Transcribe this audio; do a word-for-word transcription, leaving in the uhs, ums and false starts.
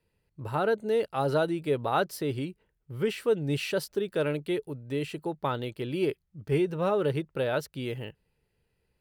भारत ने आज़ादी के बाद से ही विश्व निःशस्त्रीकरण के उद्देश्य को पाने के लिए भेदभाव रहित प्रयास किए हैं।